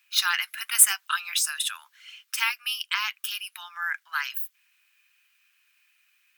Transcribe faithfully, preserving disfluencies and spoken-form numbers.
shot and put this up on your social. Tag me at Katie Bulmer Life.